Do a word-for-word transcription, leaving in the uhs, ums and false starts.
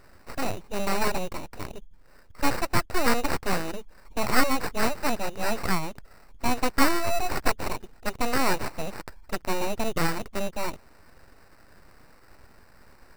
で今までだけそしてたくさんの人にで話し合いたいでやりたいでで考えるしてたりで考えしてで考えたりがいていたい